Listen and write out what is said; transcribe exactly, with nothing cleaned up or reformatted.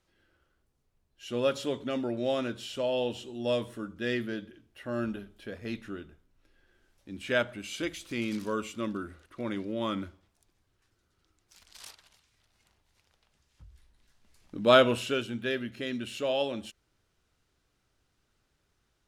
So let's look, number one, at Saul's love for David turned to hatred. In chapter sixteen, verse number twenty-one, the Bible says, and David came to Saul and